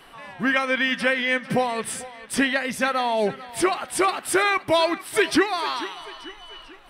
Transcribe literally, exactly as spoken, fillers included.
We got the D J Impulse, T A Z O, Turbo Secure.